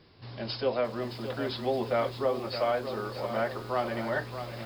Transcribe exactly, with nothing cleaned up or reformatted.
and still have room for the crucible without rubbing the sides or, or back or front anywhere.